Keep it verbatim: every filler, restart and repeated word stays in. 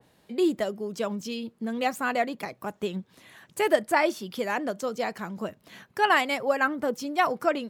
立德牛酱汁两粒三粒，你家决定。这就早时起来，咱就做这工课。过来呢，有的人就真正有可能